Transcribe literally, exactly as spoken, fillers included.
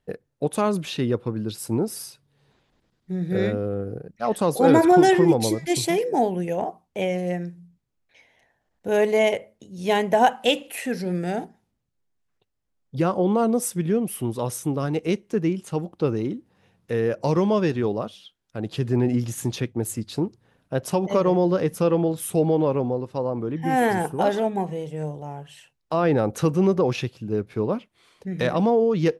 E, o tarz bir şey yapabilirsiniz. Hı E, hı. ya o tarz, O evet, kur, mamaların kurmamaları. içinde Hı hı. şey mi oluyor? Ee, böyle yani daha et türü mü? Ya onlar nasıl biliyor musunuz? Aslında hani et de değil, tavuk da değil. E, aroma veriyorlar. Hani kedinin ilgisini çekmesi için. Hani tavuk Evet. aromalı, et aromalı, somon aromalı falan, böyle He, bir sürüsü var. aroma veriyorlar. Aynen, tadını da o şekilde yapıyorlar. Hı E, hı. ama o ya-